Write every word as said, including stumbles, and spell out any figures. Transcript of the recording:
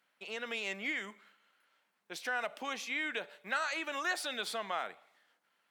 The enemy in you is trying to push you to not even listen to somebody.